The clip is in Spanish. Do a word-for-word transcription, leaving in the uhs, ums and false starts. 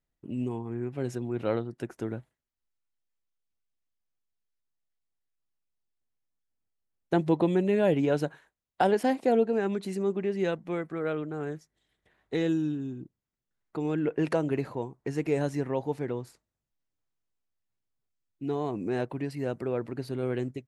No, a mí me parece muy raro su textura. Tampoco me negaría, o sea, algo- ¿sabes qué? Algo que me da muchísima curiosidad por probar alguna vez. El, como el, el cangrejo, ese que es así rojo feroz. No, me da curiosidad probar porque suelo ver en